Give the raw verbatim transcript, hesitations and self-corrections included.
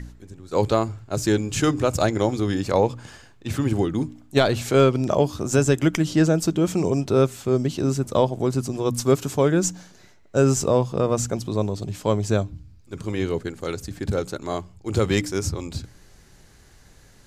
Vincent, du bist auch da. Hast dir einen schönen Platz eingenommen, so wie ich auch. Ich fühle mich wohl, du? Ja, ich äh, bin auch sehr, sehr glücklich, hier sein zu dürfen. Und äh, für mich ist es jetzt auch, obwohl es jetzt unsere zwölfte Folge ist, es ist auch äh, was ganz Besonderes und ich freue mich sehr. Eine Premiere auf jeden Fall, dass die vierte Halbzeit mal unterwegs ist und